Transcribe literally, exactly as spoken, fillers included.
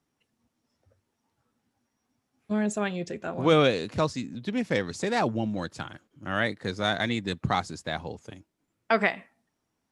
Lawrence, I want you to take that one. Wait, wait, Kelsey, do me a favor. Say that one more time, all right? Because I, I need to process that whole thing. Okay.